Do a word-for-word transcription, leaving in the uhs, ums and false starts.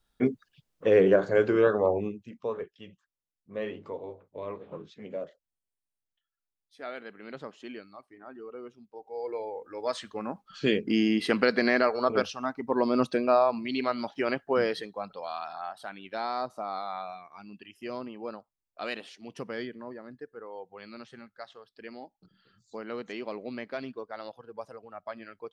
eh, que la gente tuviera como algún tipo de kit médico o, o algo similar. Sí, a ver, de primeros auxilios, ¿no? Al final yo creo que es un poco lo, lo básico, ¿no? Sí. Y siempre tener alguna sí. persona que por lo menos tenga mínimas nociones, pues, en cuanto a sanidad, a, a nutrición y, bueno, a ver, es mucho pedir, ¿no? Obviamente, pero poniéndonos en el caso extremo, pues lo que te digo, algún mecánico que a lo mejor te puede hacer algún apaño en el coche